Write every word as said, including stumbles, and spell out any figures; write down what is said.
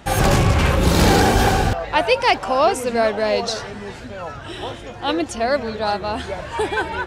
I think I caused the road rage. I'm a terrible driver.